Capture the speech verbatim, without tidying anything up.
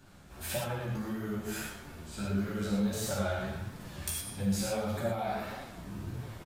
find a groove so the grooves are on this side. And so I've got